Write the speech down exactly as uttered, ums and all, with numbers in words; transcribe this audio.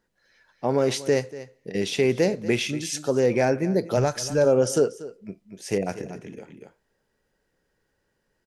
Ama işte e, şeyde beşinci skalaya geldiğinde galaksiler arası seyahat edebiliyor.